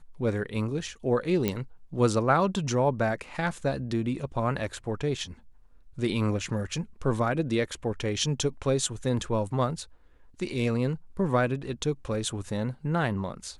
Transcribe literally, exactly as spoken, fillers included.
whether English or alien, was allowed to draw back half that duty upon exportation. The English merchant, provided the exportation took place within twelve months, the alien, provided it took place within nine months.